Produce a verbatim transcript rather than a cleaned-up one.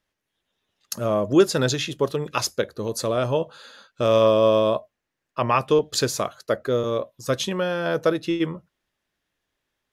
vůbec se neřeší sportovní aspekt toho celého a má to přesah. Tak začněme tady tím,